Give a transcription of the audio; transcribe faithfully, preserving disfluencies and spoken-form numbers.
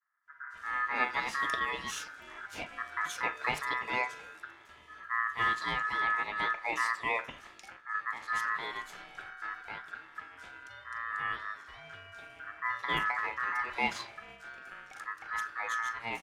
I'm not speaking this. It's my plastic man. And I can't be ever to make this work. I just made it. Like, I can't ever do this. This place is there.